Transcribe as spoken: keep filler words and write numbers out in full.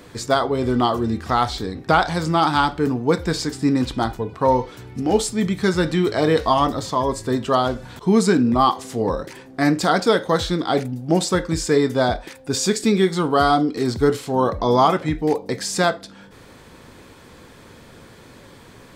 It's that way they're not really clashing. That has not happened with the sixteen inch MacBook Pro, mostly because I do edit on a solid state drive. Who is it not for? And to answer that question, I'd most likely say that the sixteen gigs of RAM is good for a lot of people, except